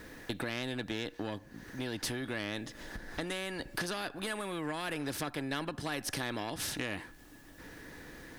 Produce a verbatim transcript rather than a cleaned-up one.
a grand and a bit, or nearly two grand. And then, because I, you know, when we were riding, the fucking number plates came off. Yeah.